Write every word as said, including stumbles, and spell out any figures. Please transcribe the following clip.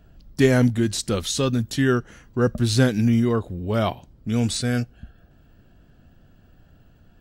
Damn good stuff. Southern Tier representing New York well. You know what I'm saying?